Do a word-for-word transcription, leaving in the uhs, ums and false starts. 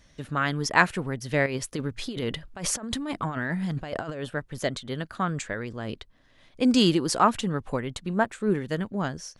of mine was afterwards variously repeated, by some to my honour, and by others represented in a contrary light. Indeed, it was often reported to be much ruder than it was.